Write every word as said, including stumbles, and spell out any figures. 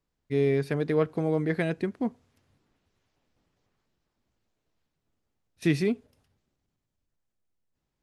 que se mete igual como con viaje en el tiempo. Sí, sí.